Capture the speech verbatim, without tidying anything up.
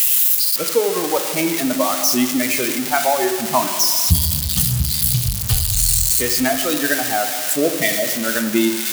Let's go over what came in the box so you can make sure that you have all your components. Okay, so naturally you're going to have four panels, and they're going to be